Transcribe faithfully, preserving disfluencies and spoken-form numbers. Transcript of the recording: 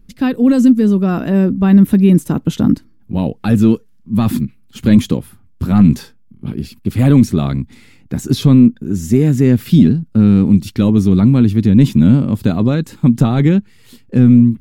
Oder sind wir sogar äh, bei einem Vergehenstatbestand? Wow, also Waffen, Sprengstoff, Brand, Gefährdungslagen. Das ist schon sehr, sehr viel. Und ich glaube, so langweilig wird ja nicht, ne? Auf der Arbeit am Tage. Ähm,